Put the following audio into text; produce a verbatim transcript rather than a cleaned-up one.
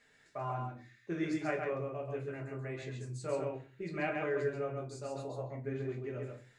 respond to these type of, of different information. So these map layers in and of themselves will help you visually get a